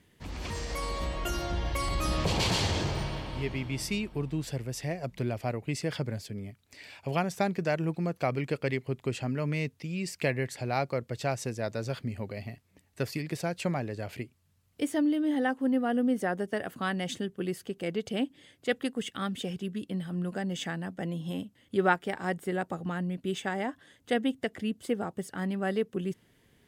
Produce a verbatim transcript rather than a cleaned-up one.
ये BBC Urdu service है। अब्दुल्ला फारूकी से खबरें सुनिए। अफगानिस्तान के दारुल हुकूमत काबुल के करीब खुदकुश हमलों में तीस कैडेट्स हलाक और पचास से ज़्यादा ज़ख्मी हो गए हैं। तफसील के साथ शुमाइला जाफरी। इस हमले में हलाक होने वालों में ज़्यादातर अफगान नेशनल पुलिस के कैडेट हैं, जबकि कुछ आम शहरी भी इन हमलों का निशाना बने हैं। ये वाक़या आज ज़िला पगमान में पेश आया, जब एक तकरीब से वापस आने वाले पुलिस